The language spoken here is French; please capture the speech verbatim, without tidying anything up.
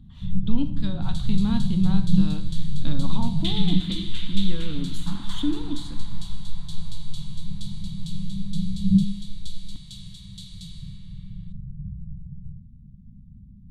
Donc, euh, après maintes et maintes euh, rencontres, et puis euh, semences.